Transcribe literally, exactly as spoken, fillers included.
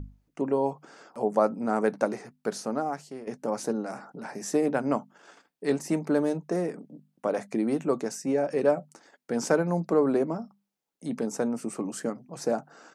o van a haber tales personajes, esta va a ser la, las escenas, no. Él simplemente, para escribir, lo que hacía era pensar en un problema y pensar en su solución. O sea,